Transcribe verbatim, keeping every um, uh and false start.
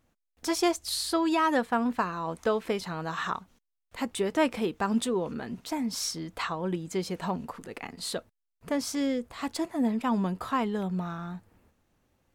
这些舒压的方法哦都非常的好，它绝对可以帮助我们暂时逃离这些痛苦的感受。但是它真的能让我们快乐吗？